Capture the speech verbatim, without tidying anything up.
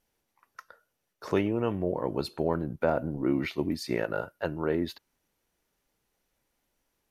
Cleona Moore was born in Baton Rouge, Louisiana, and raised